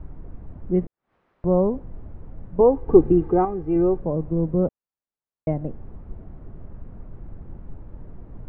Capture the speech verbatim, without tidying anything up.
with global, both could be ground zero for a global epidemic.